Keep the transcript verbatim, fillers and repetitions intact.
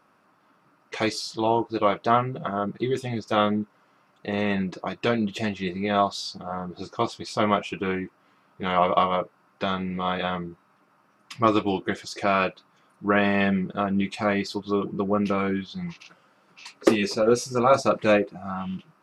case log that I've done. Um, everything is done, and I don't need to change anything else. Um, this has cost me so much to do. You know, I've, I've done my um, motherboard, graphics card, RAM, uh, new case, also the windows, and so yeah. So this is the last update. Um,